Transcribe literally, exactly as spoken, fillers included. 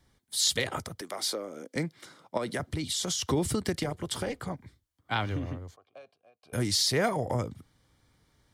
svært, og det var så... Ikke? Og jeg blev så skuffet, da Diablo tre kom. Ja, det var jo at, at, og især over